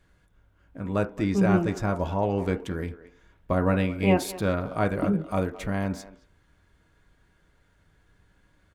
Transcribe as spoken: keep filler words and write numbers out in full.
and let these mm-hmm. athletes have a hollow victory by running against yeah. uh, either mm-hmm. other, other trans